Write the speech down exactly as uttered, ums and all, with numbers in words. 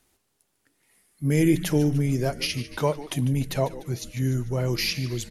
Mary told me that she got to meet up with you while she was